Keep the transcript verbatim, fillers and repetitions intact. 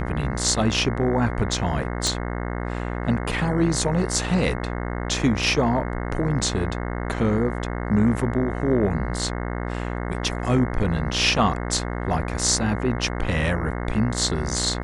an insatiable appetite, and carries on its head two sharp, pointed, curved, movable horns, which open and shut like a savage pair of pincers.